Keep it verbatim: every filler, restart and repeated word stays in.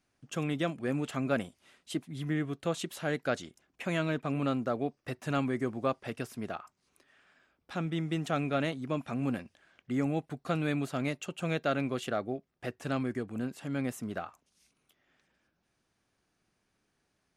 부총리 겸 외무장관이 십이일부터 십사일까지 평양을 방문한다고 베트남 외교부가 밝혔습니다. 판빈빈 장관의 이번 방문은 리용호 북한 외무상의 초청에 따른 것이라고 베트남 외교부는 설명했습니다.